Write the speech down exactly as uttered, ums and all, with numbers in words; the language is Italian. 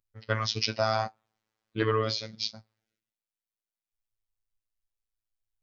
per una società libero professionista.